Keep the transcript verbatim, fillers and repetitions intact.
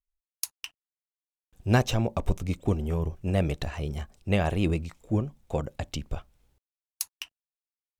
Nachamo apoth gi kuon nyoro, ne mit ahinya. Ne ariwe gi kuon kod atipa.